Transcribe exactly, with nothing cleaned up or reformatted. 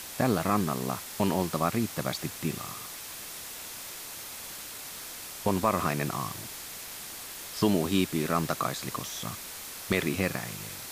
Tällä rannalla on oltava riittävästi tilaa. On varhainen aamu. Sumu hiipii rantakaislikossa. Meri heräilee.